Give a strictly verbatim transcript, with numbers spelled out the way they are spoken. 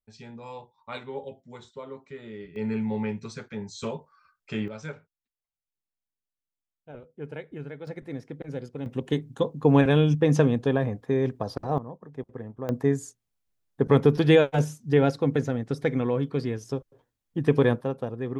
siendo algo opuesto a lo que en el momento se pensó que iba a ser. Claro, y otra, y otra cosa que tienes que pensar es, por ejemplo, que co- cómo era el pensamiento de la gente del pasado, ¿no? Porque, por ejemplo, antes, de pronto tú llevas, llevas con pensamientos tecnológicos y esto, y te podrían tratar de